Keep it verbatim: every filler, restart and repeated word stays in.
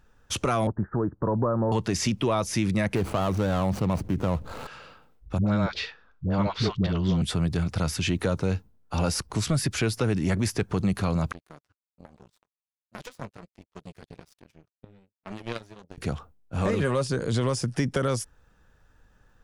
správam o tých svojich problémoch, o tej situácii v nejakej fáze a on sa ma spýtal, pán Lenáč, ja vám absolútne rozumiem, čo mi teraz říkáte, ale skúsme si predstaviť, jak by ste podnikal napríklad. Na čo sa tam tí podnikatelia stiažujú? A mne vyrazilo dekel. Hej, že vlastne, že vlastne ty teraz